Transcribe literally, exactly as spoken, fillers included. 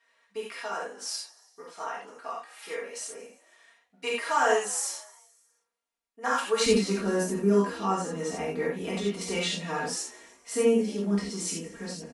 "Because," replied Lecoq furiously, "because—" Not wishing to disclose the real cause of his anger, he entered the station house, saying that he wanted to see the prisoner.